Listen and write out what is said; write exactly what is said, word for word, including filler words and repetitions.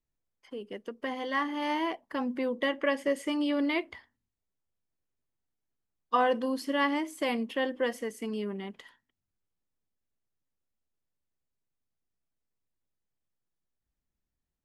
ठीक है, तो पहला है कंप्यूटर प्रोसेसिंग यूनिट और दूसरा है सेंट्रल प्रोसेसिंग यूनिट।